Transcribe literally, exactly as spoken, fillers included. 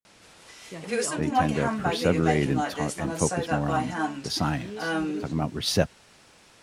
If it was something like a handbag that you're making like this, then I'd sew that by hand. The science. Um, talking about receptors.